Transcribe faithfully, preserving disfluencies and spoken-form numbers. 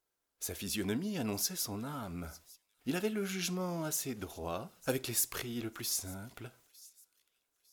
Sa physionomie annonçait son âme. Il avait le jugement assez droit, avec l'esprit le plus simple.